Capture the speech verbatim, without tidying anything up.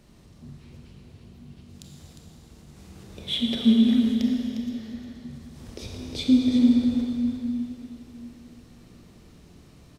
也是同样的，轻轻的